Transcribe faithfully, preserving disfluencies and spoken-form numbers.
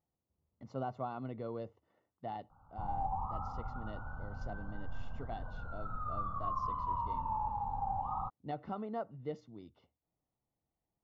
And so that's why I'm going to go with that uh, that six-minute or seven-minute stretch of, of that Sixers game. Now, coming up this week,